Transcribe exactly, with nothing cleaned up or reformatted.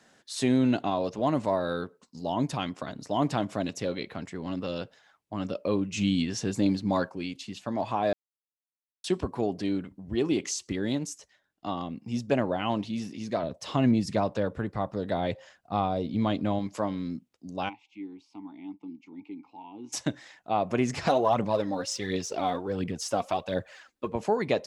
soon uh, with one of our longtime friends, longtime friend at Tailgate Country, one of the one of the O Gs. His name is Mark Leach. He's from Ohio. Super cool dude, really experienced. Um, he's been around. He's he's got a ton of music out there. Pretty popular guy. Uh, you might know him from last year's summer anthem, Drinking Claws. uh, but he's got a lot of other more serious, uh, really good stuff out there. But before we get